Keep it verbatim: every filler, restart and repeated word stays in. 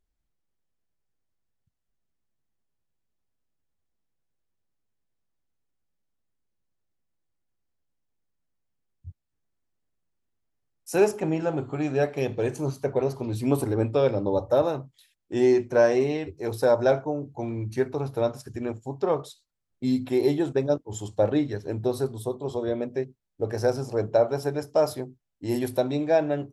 ¿Sabes que a mí la mejor idea que me parece, no sé si te acuerdas cuando hicimos el evento de la novatada, eh, traer, eh, o sea, hablar con, con ciertos restaurantes que tienen food trucks y que ellos vengan con sus parrillas? Entonces nosotros obviamente lo que se hace es rentarles el espacio y ellos también ganan